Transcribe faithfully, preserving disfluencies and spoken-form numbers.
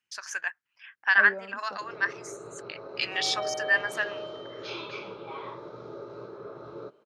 الشخص ده. فأنا عندي أيوه اللي هو بالضبط. أول ما أحس إن الشخص ده مثلًا